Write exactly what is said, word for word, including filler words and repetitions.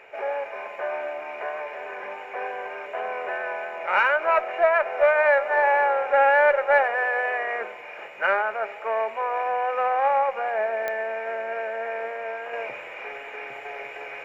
A noche en el Derbez, nada es como lo ves.